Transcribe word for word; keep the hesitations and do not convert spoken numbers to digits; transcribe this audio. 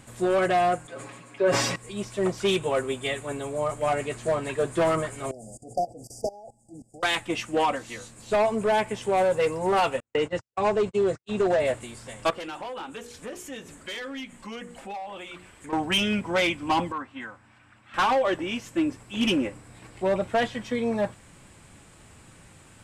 Florida, the eastern seaboard we get when the water gets warm. They go dormant in the winter. We're talking salt and brackish water here. Salt and brackish water, they love it. They just, all they do is eat away at these things. Okay, now hold on. This, this is very good quality marine grade lumber here. How are these things eating it? Well, the pressure treating the